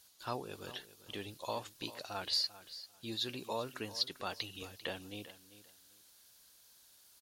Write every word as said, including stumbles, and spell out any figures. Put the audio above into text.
However, during off-peak hours, usually all trains departing here terminate